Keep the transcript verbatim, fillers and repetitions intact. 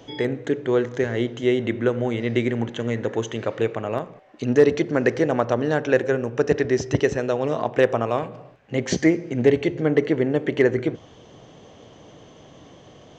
Tenth twelfth ITI diploma any degree முடித்தவங்க இந்த போஸ்டிங்க்கு apply பண்ணலாம். இந்த ரெக்ரூட்மெண்ட்டுக்கு நம்ம தமிழ்நாட்டில் இருக்கிற முப்பத்தெட்டு டிஸ்ட்ரிக்டை சேர்ந்தவங்களும் அப்ளை பண்ணலாம். நெக்ஸ்ட்டு இந்த ரெக்ரூட்மெண்ட்டுக்கு விண்ணப்பிக்கிறதுக்கு